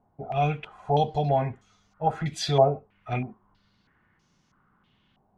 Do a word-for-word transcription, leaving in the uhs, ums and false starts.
Alt-Vorpommern offiziell ein